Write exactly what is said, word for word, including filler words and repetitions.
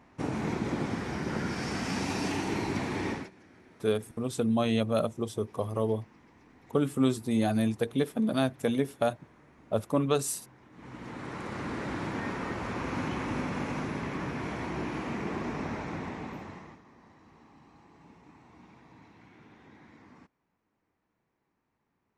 فلوس المية بقى، فلوس الكهرباء، كل الفلوس دي يعني التكلفة اللي أنا هتكلفها هتكون بس.